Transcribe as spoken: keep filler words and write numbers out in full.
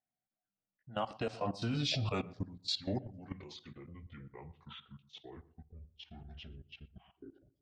Nach der Französischen Revolution wurde das Gelände dem Landgestüt Zweibrücken zur Nutzung zugesprochen.